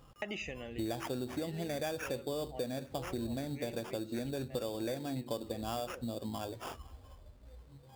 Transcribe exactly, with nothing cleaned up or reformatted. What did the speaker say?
La solución general se puede obtener fácilmente resolviendo el problema en coordenadas normales.